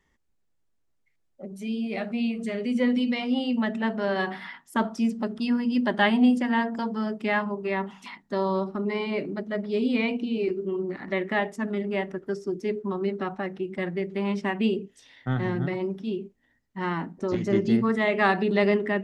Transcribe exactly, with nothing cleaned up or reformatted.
जी अभी जल्दी जल्दी में ही मतलब अ, सब चीज पक्की होगी, पता ही नहीं चला कब क्या हो गया। तो हमें मतलब यही है कि अम, लड़का अच्छा मिल गया था तो सोचे मम्मी पापा की कर देते हैं शादी, अ, हम्म हम्म हम्म। बहन की। हाँ तो जी जी जल्दी जी। हो जाएगा, अभी लगन का